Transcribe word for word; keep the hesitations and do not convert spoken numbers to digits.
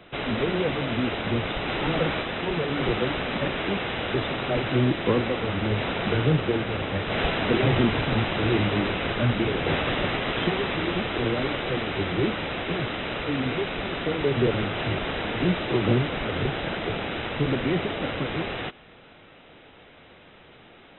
variable these bits are so malleable that if the society or the government doesn't go with that, the liability becomes very unbearable. So the right side of the way, yes, in this side of the right side, these programs are very successful. So the basic purpose is